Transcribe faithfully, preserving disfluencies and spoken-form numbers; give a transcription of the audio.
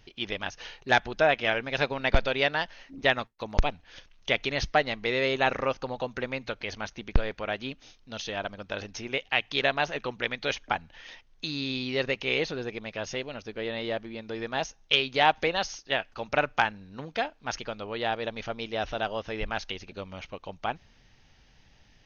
y demás. La putada que haberme casado con una ecuatoriana ya no como pan. Que aquí en España, en vez de el arroz como complemento, que es más típico de por allí, no sé, ahora me contarás en Chile, aquí era más el complemento es pan. Y desde que eso, desde que me casé, bueno, estoy con ella viviendo y demás, ella apenas, ya, comprar pan nunca, más que cuando voy a ver a mi familia a Zaragoza y demás, que sí que comemos con pan.